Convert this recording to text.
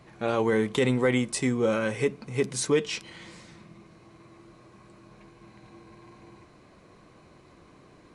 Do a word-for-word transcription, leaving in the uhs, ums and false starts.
Uh, we're getting ready to uh, hit hit the switch.